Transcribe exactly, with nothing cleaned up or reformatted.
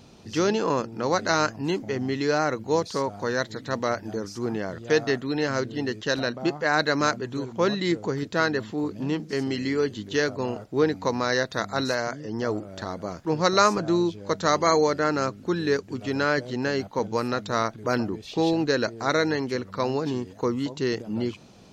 joni o no waɗa nimɓe miliyar goto ko yartataba nder duniyar. fedde duniya hawtinde cellal ɓiɓɓe adamaɓe du holli ko hitande fuu nimɓe miliyoji jeegon woni ko mayata Allah e nyawu taaba. ɗum hollama du ko taaba wodana kulle ujunaji nayi ko bonnata ɓandu. kungel aranel ngel kam woni ko wiite ni